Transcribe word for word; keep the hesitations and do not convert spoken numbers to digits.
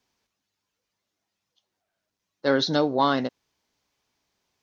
There is no wine.